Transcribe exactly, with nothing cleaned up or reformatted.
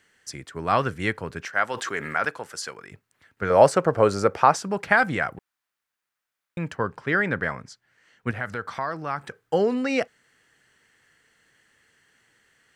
to allow the vehicle to travel to a medical facility, but it also proposes a possible caveat toward clearing their balance would have their car locked only